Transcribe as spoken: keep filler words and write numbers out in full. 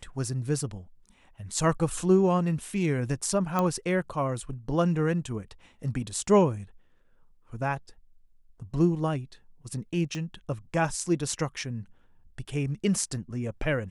was invisible, and Sarka flew on in fear that somehow his air cars would blunder into it and be destroyed, for that the blue light was an agent of ghastly destruction became instantly apparent.